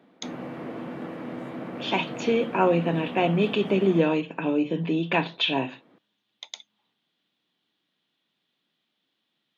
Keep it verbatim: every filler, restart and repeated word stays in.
Llety a oedd yn arbennig i deuluoedd a oedd yn ddigartref.